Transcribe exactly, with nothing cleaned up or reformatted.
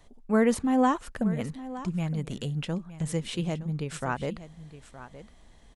Where does my laugh come in? Demanded the angel, as if she had been defrauded.